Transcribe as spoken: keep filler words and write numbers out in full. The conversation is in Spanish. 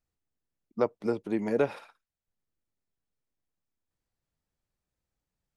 La, la primera.